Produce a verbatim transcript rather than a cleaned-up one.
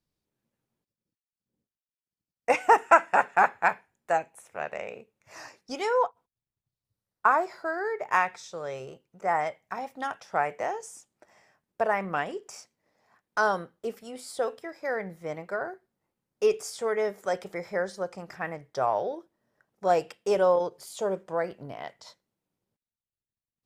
That's funny. You know, I heard actually that I have not tried this, but I might. Um, if you soak your hair in vinegar, it's sort of like if your hair's looking kind of dull, like it'll sort of brighten it.